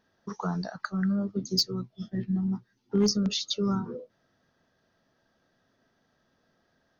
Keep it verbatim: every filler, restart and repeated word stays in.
w'u Rwanda akaba n'umuvugizi wa Guverinoma Louise Mushikiwabo